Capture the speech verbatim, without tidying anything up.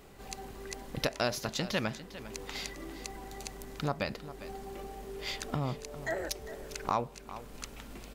Uite, ăsta ce întreme? La bed. Ah. Au.